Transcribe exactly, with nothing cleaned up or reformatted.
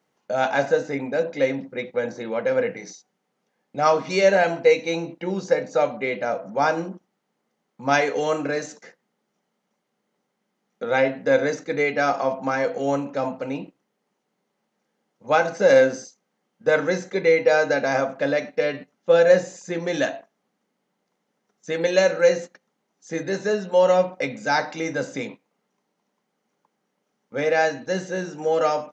uh, assessing the claim frequency, whatever it is. Now here I am taking two sets of data. One, my own risk, right, the risk data of my own company versus the risk data that I have collected for a similar, similar risk. See, this is more of exactly the same, whereas this is more of